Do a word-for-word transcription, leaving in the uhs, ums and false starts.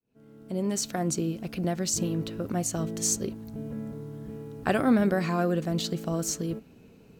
And in this frenzy, I could never seem to put myself to sleep. I don't remember how I would eventually fall asleep,